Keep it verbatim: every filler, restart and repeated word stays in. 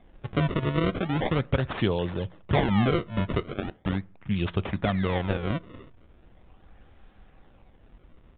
consapevolezza di essere prezioso. Io sto citando